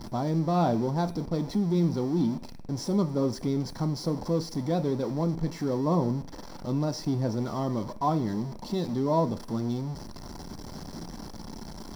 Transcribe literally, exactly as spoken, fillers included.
By and by, we'll have to play two games a week, and some of those games come so close together that one pitcher alone, unless he has an arm of iron, can't do all the flinging.